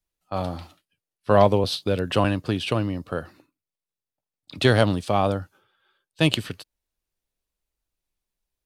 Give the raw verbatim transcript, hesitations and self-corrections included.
Uh, for all those that are joining, please join me in prayer. Dear Heavenly Father, thank you for